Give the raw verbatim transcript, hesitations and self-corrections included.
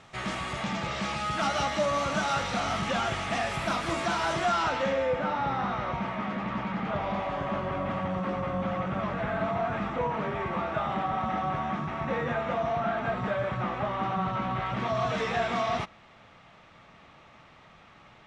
Nada podrá cambiar esta puta realidad. No, no creo en tu igualdad. Viviendo en este jaguar, moriremos.